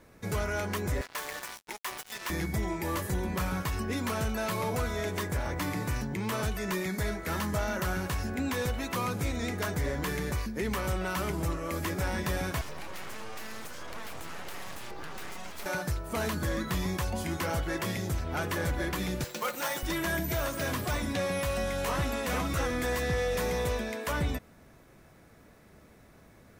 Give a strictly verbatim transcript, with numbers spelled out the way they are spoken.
Fine baby, sugar baby, Aja baby, but Nigerian girls them fine, fine, fine, fine.